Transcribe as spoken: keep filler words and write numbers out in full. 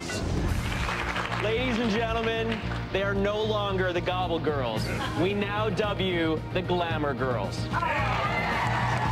Ladies and gentlemen, they are no longer the Gobble Girls. We now dub you the Glamour Girls.